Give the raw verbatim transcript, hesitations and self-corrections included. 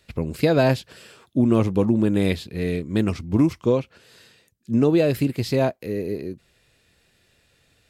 pronunciadas, unos volúmenes eh, menos bruscos. No voy a decir que sea... Eh,